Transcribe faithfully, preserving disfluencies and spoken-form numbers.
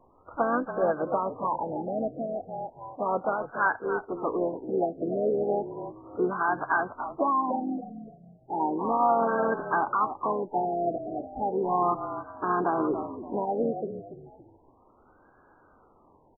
Plants, we have a dog hat and a monopet. So our dog hat is what we are familiar with. We have our stem, our node, our apple bud, our petiole, and our leaf. Now leaf is